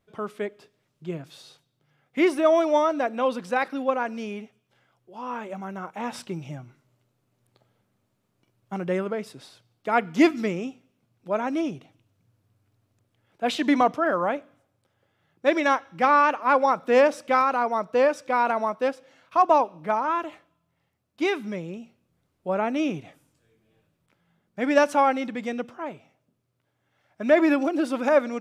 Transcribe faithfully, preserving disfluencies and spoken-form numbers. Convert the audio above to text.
perfect gifts. He's the only one that knows exactly what I need. Why am I not asking Him on a daily basis? God, give me what I need. That should be my prayer, right? Maybe not, God, I want this. God, I want this. God, I want this. How about, God, give me what I need? Maybe that's how I need to begin to pray. And maybe the windows of heaven